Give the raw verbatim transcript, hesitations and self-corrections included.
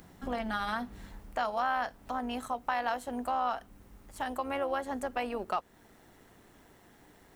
เลยนะแต่ว่าตอนนี้เขาไปแล้วฉันก็ฉันก็ไม่รู้ว่าฉันจะไปอยู่กับ